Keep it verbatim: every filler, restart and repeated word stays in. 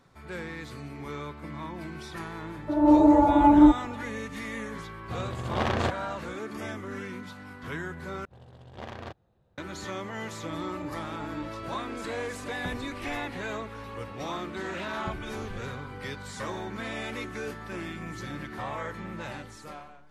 Days and welcome home signs. Over one hundred years of fond childhood memories, clear cut and the summer sunrise. One day span you can't help but wonder how Bluebell gets so many good things in a carton that size.